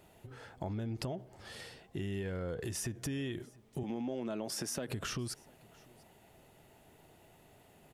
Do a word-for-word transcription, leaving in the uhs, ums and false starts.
en même temps. Et, euh, et c'était, au moment où on a lancé ça, quelque chose